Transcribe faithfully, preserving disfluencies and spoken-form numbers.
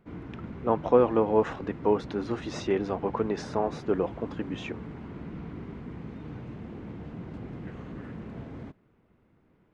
L'empereur leur offre des postes officiels en reconnaissance de leurs contributions.